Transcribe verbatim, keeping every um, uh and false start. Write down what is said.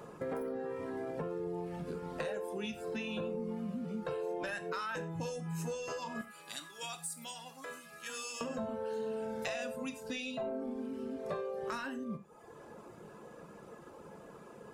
Everything that I hope for and what's more, you're everything I'm